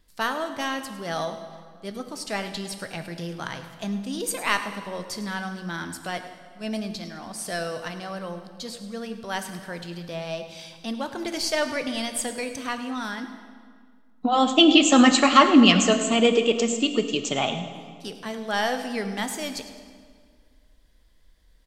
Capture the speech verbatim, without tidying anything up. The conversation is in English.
Follow God's will, biblical strategies for everyday life. And these are applicable to not only moms, but women in general. So I know it'll just really bless and encourage you today. And welcome to the show, Brittany, and it's so great to have you on. Well, thank you so much for having me. I'm so excited to get to speak with you today. Thank you. I love your message